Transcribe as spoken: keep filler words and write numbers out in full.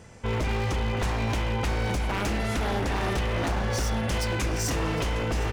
From the light blossom to the sea.